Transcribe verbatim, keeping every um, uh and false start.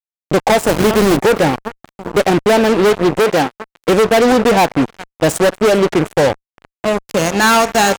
the cost of living will go down, the employment rate will go down. Everybody will be happy. That's what we are looking for. Okay, now that